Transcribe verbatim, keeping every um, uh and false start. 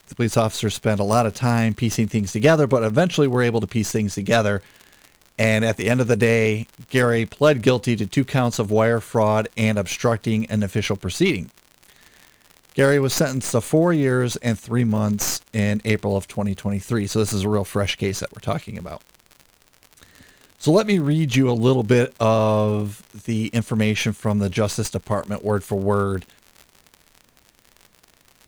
The police officers spent a lot of time piecing things together, but eventually were able to piece things together. And at the end of the day, Gary pled guilty to two counts of wire fraud and obstructing an official proceeding. Gary was sentenced to four years and three months in April of twenty twenty-three. So this is a real fresh case that we're talking about. So let me read you a little bit of the information from the Justice Department word for word.